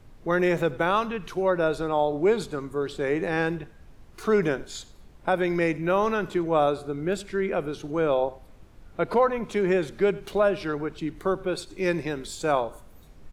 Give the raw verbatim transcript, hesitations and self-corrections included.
wherein he hath abounded toward us in all wisdom, verse eight, and prudence, having made known unto us the mystery of his will, according to his good pleasure which he purposed in himself,